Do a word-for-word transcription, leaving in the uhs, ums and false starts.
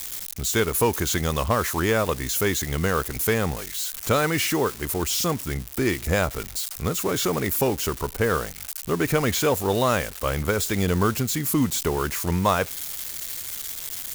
instead of focusing on the harsh realities facing American families. Time is short before something big happens, and that's why so many folks are preparing. They're becoming self-reliant by investing in emergency food storage from My